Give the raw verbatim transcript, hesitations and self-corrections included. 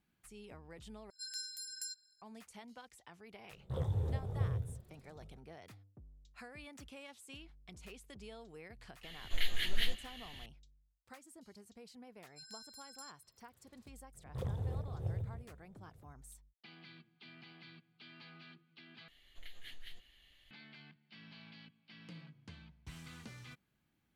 See original, only ten bucks every day. Now that's finger-licking good. Hurry into K F C and taste the deal we're cooking up. Limited time only. Prices and participation may vary while supplies last. Tax, tip, and fees extra. Not available on third-party ordering platforms.